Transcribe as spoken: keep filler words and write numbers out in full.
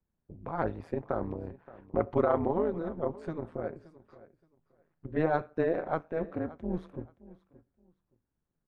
Imagem sem tamanho. Mas por amor, né? É o que você não faz. Vê até, até o crepúsculo.